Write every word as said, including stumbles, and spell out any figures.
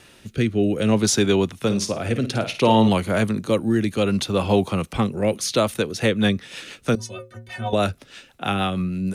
of people, and obviously there were the things that I haven't touched on, like I haven't got really got into the whole kind of punk rock stuff that was happening, things like Propeller, um,